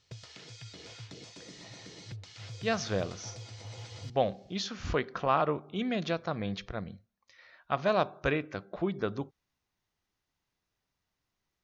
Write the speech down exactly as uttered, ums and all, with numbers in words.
E as velas? Bom, isso foi claro imediatamente para mim. A vela preta cuida do